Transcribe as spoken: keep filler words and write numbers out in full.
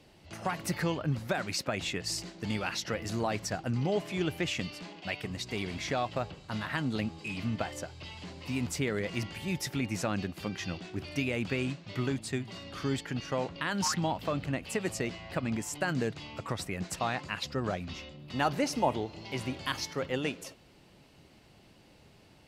Practical and very spacious, the new Astra is lighter and more fuel efficient, making the steering sharper and the handling even better. The interior is beautifully designed and functional, with D A B, Bluetooth, cruise control and smartphone connectivity coming as standard across the entire Astra range. Now this model is the Astra Elite.